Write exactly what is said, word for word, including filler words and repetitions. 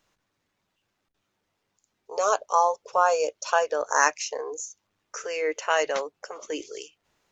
Not all quiet tidal actions clear tidal completely.